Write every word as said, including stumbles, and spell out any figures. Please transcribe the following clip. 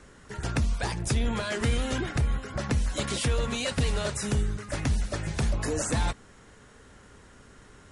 Back to my room, you can show me a thing or two, 'cause I